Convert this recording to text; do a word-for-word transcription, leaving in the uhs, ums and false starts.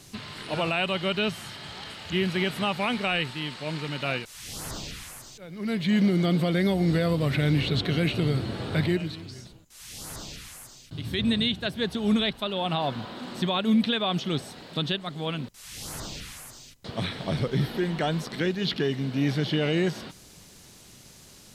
Aber leider Gottes gehen sie jetzt nach Frankreich, die Bronzemedaille. Ein Unentschieden und dann Verlängerung wäre wahrscheinlich das gerechtere Ergebnis gewesen. Ich finde nicht, dass wir zu Unrecht verloren haben. Sie waren unclever am Schluss, sonst hätten wir gewonnen. Also ich bin ganz kritisch gegen diese Schiris.